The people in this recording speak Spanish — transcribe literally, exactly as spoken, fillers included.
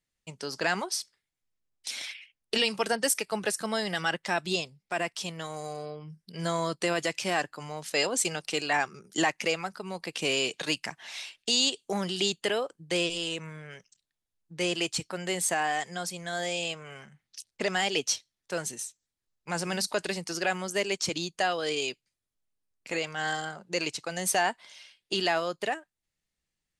quinientos gramos. Y lo importante es que compres como de una marca bien, para que no, no te vaya a quedar como feo, sino que la, la crema como que quede rica. Y un litro de, mm, de leche condensada, no, sino de mm, crema de leche. Entonces, más o menos cuatrocientos gramos de lecherita o de crema de leche condensada. Y la otra,